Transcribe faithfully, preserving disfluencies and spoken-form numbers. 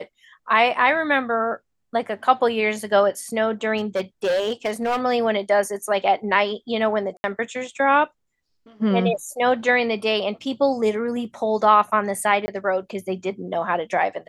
I, I remember like a couple years ago, it snowed during the day because normally when it does, it's like at night, you know, when the temperatures drop. Mm-hmm. And it snowed during the day and people literally pulled off on the side of the road because they didn't know how to drive in